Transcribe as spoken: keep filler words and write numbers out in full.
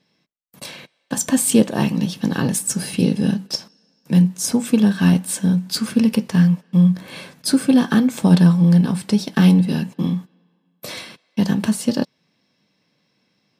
Was passiert eigentlich, wenn alles zu viel wird? Wenn zu viele Reize, zu viele Gedanken, zu viele Anforderungen auf dich einwirken? Ja, dann passiert